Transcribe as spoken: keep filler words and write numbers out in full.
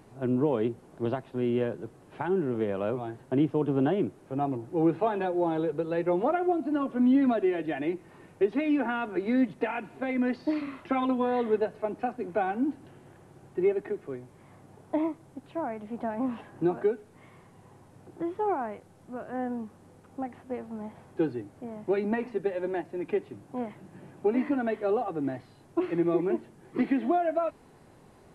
And Roy was actually uh, the founder of E L O, right. and he thought of the name. Phenomenal. Well, we'll find out why a little bit later on. What I want to know from you, my dear Jenny, is here you have a huge dad, famous, travel the world with a fantastic band. Did he ever cook for you? I tried a few times. Not good? It's all right, but um, makes a bit of a mess. Does he? Yeah. Well, he makes a bit of a mess in the kitchen. Yeah. Well, he's going to make a lot of a mess in a moment, because we're about